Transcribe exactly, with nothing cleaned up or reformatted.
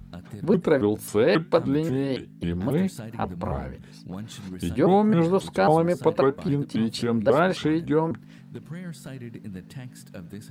Вы провел цель по длине, и мы отправились. Идем между скалами по тропинке, и чем дальше идем,